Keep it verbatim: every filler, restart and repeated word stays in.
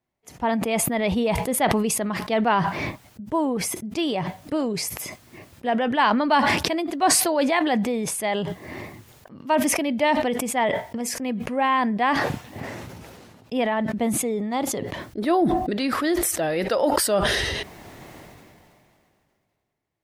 parentes när det heter så här på vissa mackar bara boost, D, boost, bla bla bla. Man bara, kan det inte bara så jävla diesel? Varför ska ni döpa det till så här, vad ska ni branda era bensiner typ? Jo, men det är ju skitstörigt och också